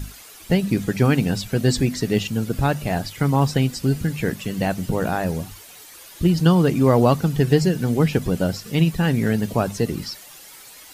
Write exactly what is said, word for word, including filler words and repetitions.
Thank you for joining us for this week's edition of the podcast from All Saints Lutheran Church in Davenport, Iowa. Please know that you are welcome to visit and worship with us anytime you're in the Quad Cities.